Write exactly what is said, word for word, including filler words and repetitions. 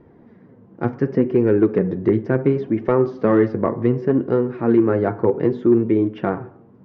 After taking a look at the database, we found stories about Vincent Ng, Halimah Yacob, and Soo Bin Chua.